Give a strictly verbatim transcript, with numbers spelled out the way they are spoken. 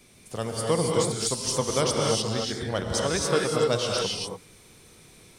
стороны в сторону, то есть, чтобы, чтобы, да, чтобы наши зрители понимали. Посмотреть стоит однозначно, чтобы